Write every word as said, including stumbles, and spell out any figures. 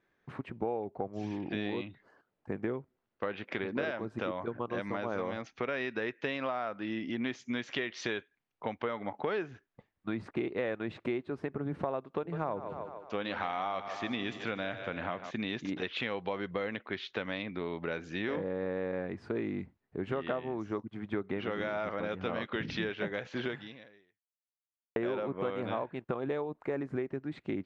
o futebol, como Sim. o outro, entendeu? Pode crer, né? Então, é mais maior. ou menos por aí. Daí tem lá, e, e no, no skate você acompanha alguma coisa? No skate, é, no skate eu sempre ouvi falar do Tony Hawk. Tony Hawk, sinistro, né? Tony Hawk, sinistro. E... Daí tinha o Bobby Burnquist também, do Brasil. É, isso aí. Eu jogava isso. o jogo de videogame. Jogava, né? Eu também curtia jogar esse joguinho aí. Eu, o bom, Tony né? Hawk, então, ele é o Kelly Slater do skate.